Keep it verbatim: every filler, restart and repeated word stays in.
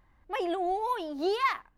ไม่รู้เหี้ย